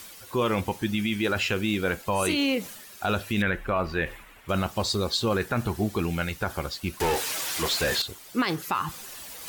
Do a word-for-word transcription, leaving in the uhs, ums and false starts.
correre un po' più di vivi e lascia vivere, poi sì. alla fine le cose vanno a posto da sole, tanto comunque l'umanità farà schifo lo stesso. Ma infatti